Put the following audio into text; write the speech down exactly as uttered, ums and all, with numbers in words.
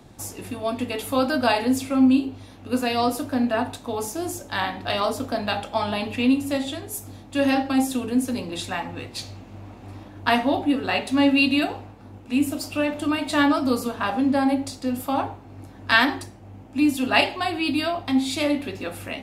If you want to get further guidance from me, because I also conduct courses and I also conduct online training sessions to help my students in English language. I hope you liked my video. Please subscribe to my channel, those who haven't done it till far. And please do like my video and share it with your friends.